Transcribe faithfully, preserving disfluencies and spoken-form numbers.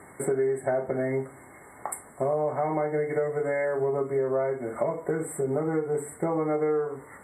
For these happening. Oh, how am I going to get over there? Will there be a ride? Oh, there's another, there's still another